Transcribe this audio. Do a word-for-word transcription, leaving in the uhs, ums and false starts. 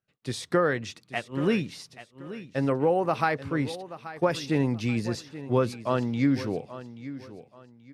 discouraged, discouraged at least, at least. And the role of the high priest the high questioning priest, Jesus questioning was Jesus unusual. Was unusual.